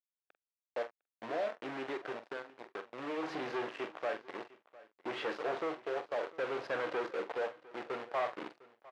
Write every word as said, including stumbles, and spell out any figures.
Of more immediate concern is the dual citizenship crisis, which has also forced out seven senators across different parties